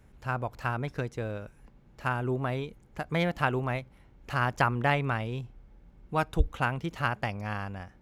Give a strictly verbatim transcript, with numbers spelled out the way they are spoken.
ทาบอกทาไม่เคยเจอทารู้ไหมไม่ใช่ทารู้ไหมทาจำได้ไหมว่าทุกครั้งที่ทาแต่งงานอ่ะ